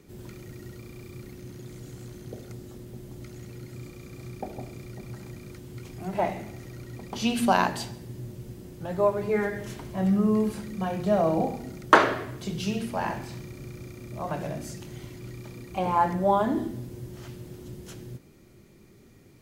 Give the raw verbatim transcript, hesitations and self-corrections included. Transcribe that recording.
Okay, G flat. I'm gonna go over here and move my dough to G flat. Oh my goodness. Add one.